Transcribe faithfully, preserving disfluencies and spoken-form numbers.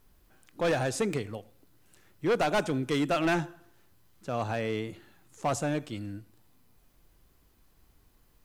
嗰日係星期六。如果大家仲記得呢，就係、是、發生一件